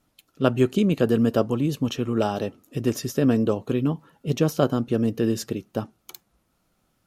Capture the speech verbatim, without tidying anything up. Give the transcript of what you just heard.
La biochimica del metabolismo cellulare e del sistema endocrino è già stata ampiamente descritta.